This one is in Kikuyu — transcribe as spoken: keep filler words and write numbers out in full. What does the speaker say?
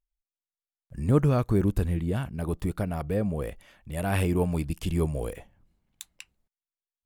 Nĩ ũndũ wa kwĩrutanĩria na gũtuĩka namba ĩmwe, nĩ araheirwo mũithikiri ũmwe.